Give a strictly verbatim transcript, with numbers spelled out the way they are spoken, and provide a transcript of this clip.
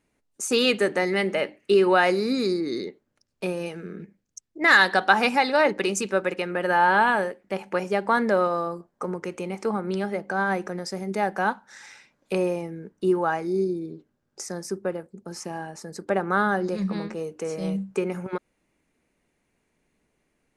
Sí, totalmente. Igual, em, nada, capaz es algo del principio, porque en verdad después ya cuando como que tienes tus amigos de acá y conoces gente de acá, em, igual son súper, o sea, son súper amables, como Ujú, que te sí. tienes un